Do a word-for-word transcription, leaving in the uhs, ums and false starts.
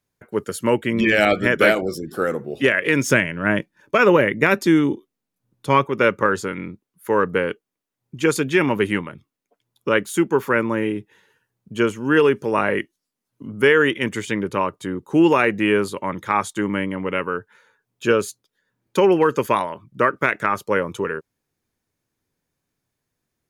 with the smoking. Yeah, head, that like, was incredible. Yeah, insane, right? By the way, got to talk with that person for a bit. Just a gem of a human. Like, super friendly, just really polite, very interesting to talk to, cool ideas on costuming and whatever. Just total worth a follow. Dark Pack Cosplay on Twitter.